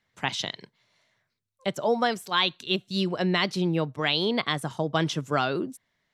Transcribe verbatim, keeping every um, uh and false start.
depression. It's almost like if you imagine your brain as a whole bunch of roads,